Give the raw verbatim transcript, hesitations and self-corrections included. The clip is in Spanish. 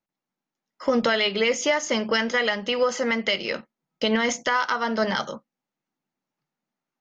Junto a la iglesia se encuentra el antiguo cementerio, que no está abandonado.